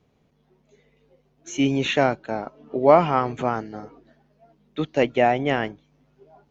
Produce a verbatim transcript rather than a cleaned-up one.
Sinkishaka uwahamvana tutajyanyanye